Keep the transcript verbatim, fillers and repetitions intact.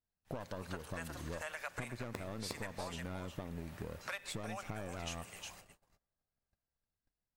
挂包只有放卤肉，它不像台湾的挂包里面要放那个酸菜啦。